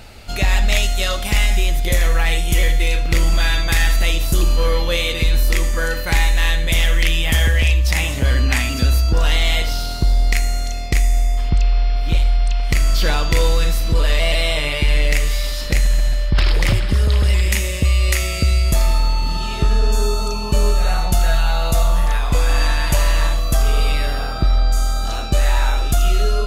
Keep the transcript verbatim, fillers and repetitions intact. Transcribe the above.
Gotta make your kind, this girl right here that blew my mind. Stay super wet and super fine. I marry her and change her name to Splash. Yeah, Trouble and Splash. We do it. You don't know how I feel about you.